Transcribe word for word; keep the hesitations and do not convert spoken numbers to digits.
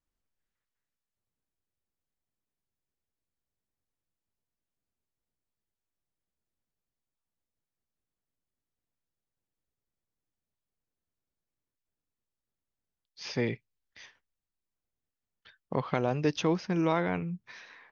Sí. Ojalá en The Chosen lo hagan.